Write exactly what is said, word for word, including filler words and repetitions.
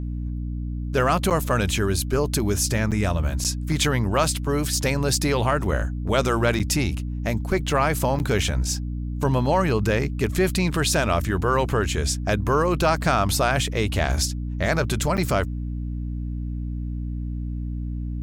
Their outdoor furniture is built to withstand the elements, featuring rust-proof stainless steel hardware, weather-ready teak, and quick-dry foam cushions. For Memorial Day, get fifteen percent off your Burrow purchase at burrow.com slash ACAST and up to twenty-five percent